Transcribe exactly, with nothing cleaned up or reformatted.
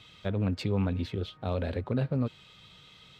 Era un archivo malicioso. Ahora, ¿recuerdas cuando